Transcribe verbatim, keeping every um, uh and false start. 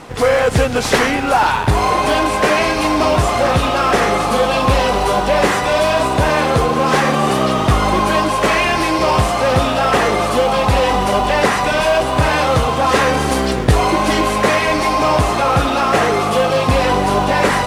Prayers in the street light. Been spending most of the night living in the gangster's paradise. We've been spending most of the night living in the gangster's paradise. We keep spending most of our lives living in the gangster's